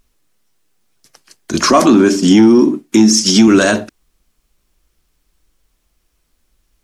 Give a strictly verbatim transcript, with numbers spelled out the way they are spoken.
The trouble with you is you let